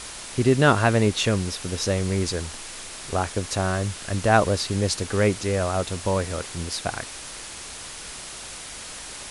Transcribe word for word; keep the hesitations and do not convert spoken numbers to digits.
He did not have any chums for the same reason. Lack of time, and doubtless he missed a great deal out of boyhood from this fact.